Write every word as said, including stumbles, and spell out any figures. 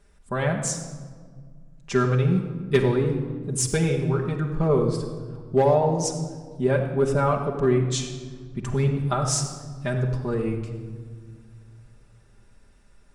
France, Germany, Italy, and Spain were interposed, walls yet without a breach, between us and the plague.